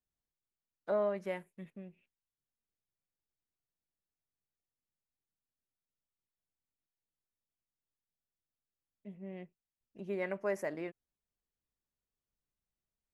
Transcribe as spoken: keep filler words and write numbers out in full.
Oh, ya. Ujú. Ujú. Y que ya no puede salir.